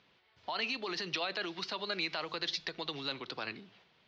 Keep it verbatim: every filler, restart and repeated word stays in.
অনেকেই বলেছেন জয় তার উপস্থাপনা নিয়ে তারকাদের ঠিকঠাক মতো মূল্যায়ন করতে পারেনি।